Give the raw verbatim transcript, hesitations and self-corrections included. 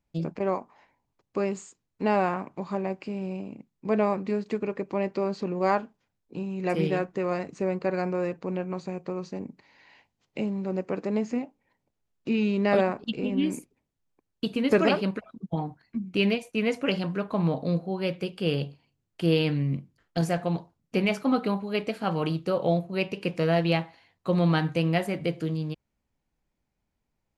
pero pues nada, ojalá que, bueno, Dios yo creo que pone todo en su lugar y la Sí, vida te va, se va encargando de ponernos a todos en, en donde pertenece. Y oye, nada, ¿y em, tienes, y tienes, por ¿perdón? ejemplo, como, tienes, tienes, por ejemplo, como un juguete que, que, mm, o sea, como, tenías como que un juguete favorito o un juguete que todavía como mantengas de, de tu niñez?